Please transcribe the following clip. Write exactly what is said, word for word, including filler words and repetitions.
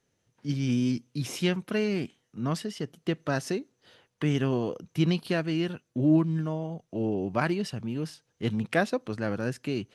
Y, y siempre, no sé si a ti te pase, pero tiene que haber uno o varios amigos. En mi caso, pues la verdad es que